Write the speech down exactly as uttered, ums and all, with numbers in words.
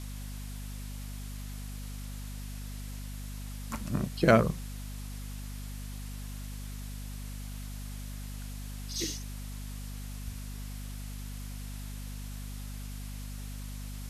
Chiaro.